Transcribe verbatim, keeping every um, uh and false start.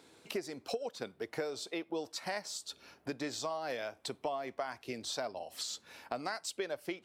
Is important because it will test the desire to buy back in sell-offs, and that's been a feature